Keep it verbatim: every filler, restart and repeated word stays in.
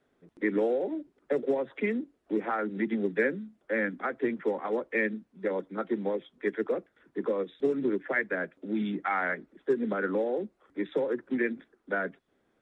the law, ECOWAS scheme. We had meeting with them, and I think from our end, there was nothing much difficult because only the fact that we are standing by the law, we saw it prudent that